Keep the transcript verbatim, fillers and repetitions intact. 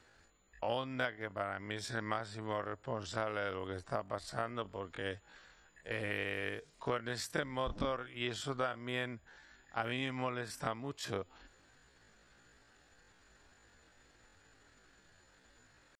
Honda, que para mí es el máximo responsable de lo que está pasando, porque eh, con este motor, y eso también a mí me molesta mucho,